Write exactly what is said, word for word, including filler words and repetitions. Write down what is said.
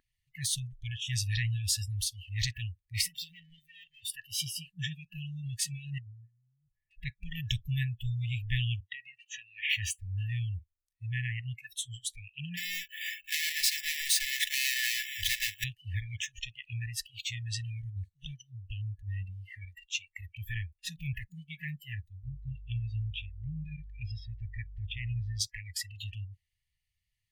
Také soud konečně zveřejnil seznam svých věřitelů. Když se dříve mluvilo o sto tisících uživatelů maximálně, tak podle dokumentů jich bylo devět celá šest milionů. Jména jednotlivců zůstala anonymní, ale seznamu se řada velkých hráčů, včetně amerických či mezinárodních úřadů, bank, médií, charit či kryptofirem. Jsou tam takový giganti jako Google, Amazon či Bloomberg a ze světa krypto či Analysis, Galaxy Digital.